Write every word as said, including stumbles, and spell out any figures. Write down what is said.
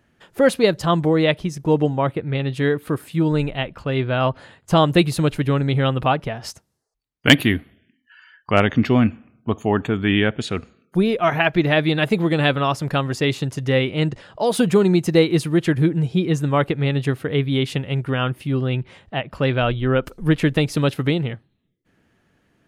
First, we have Tom Boriak. He's a global market manager for fueling at Clayval. Tom, thank you so much for joining me here on the podcast. Thank you. Glad I can join. Look forward to the episode. We are happy to have you, and I think we're going to have an awesome conversation today. And also joining me today is Richard Hooton. He is the market manager for aviation and ground fueling at Clayval Europe. Richard, thanks so much for being here.